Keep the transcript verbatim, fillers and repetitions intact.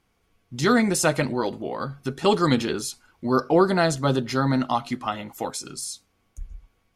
During the Second World War, the pilgrimages were organized by the German occupying forces.